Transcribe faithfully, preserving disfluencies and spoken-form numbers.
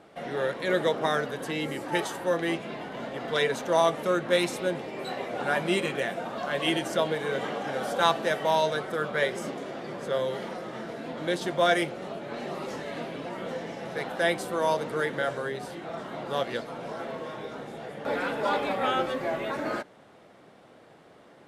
You were an integral part of the team. You pitched for me. You played a strong third baseman, and I needed that. I needed somebody to you know, stop that ball at third base. So, I miss you, buddy. Thanks for all the great memories. Love you.